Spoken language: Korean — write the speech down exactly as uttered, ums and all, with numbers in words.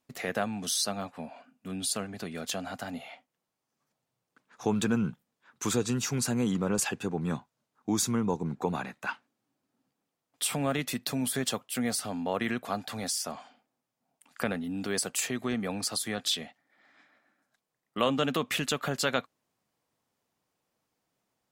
대담 무쌍하고 눈썰미도 여전하다니. 홈즈는 부서진 흉상의 이마를 살펴보며 웃음을 머금고 말했다. 총알이 뒤통수에 적중해서 머리를 관통했어. 그는 인도에서 최고의 명사수였지. 런던에도 필적할 자가